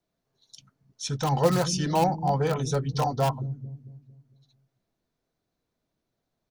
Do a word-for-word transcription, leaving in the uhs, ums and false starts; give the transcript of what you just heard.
C'est un remerciement envers les habitants d'Arles.